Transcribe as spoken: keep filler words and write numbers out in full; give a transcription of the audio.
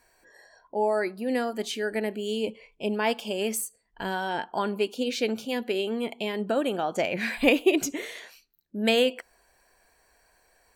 Or you know that you're going to be, in my case, uh, on vacation camping and boating all day, right? Make